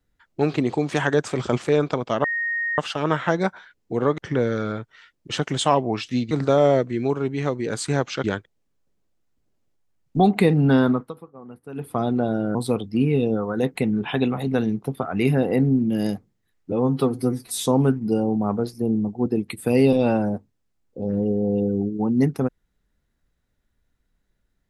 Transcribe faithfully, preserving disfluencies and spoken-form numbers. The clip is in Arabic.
ممكن يكون في حاجات في الخلفية انت ما تعرفش عنها حاجة، والراجل آه، بشكل صعب وشديد الراجل ده بيمر بيها وبيقاسيها بشكل يعني. ممكن نتفق أو نختلف على النظر دي، ولكن الحاجة الوحيدة اللي نتفق عليها إن لو أنت فضلت صامد ومع بذل المجهود الكفاية، آه، وإن أنت